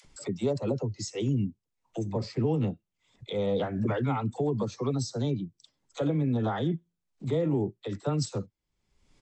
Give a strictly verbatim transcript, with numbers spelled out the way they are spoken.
في الدقيقه ثلاثة وتسعين وفي برشلونه، آه يعني بعيدا عن قوه برشلونه السنه دي، اتكلم ان لعيب جاله الكانسر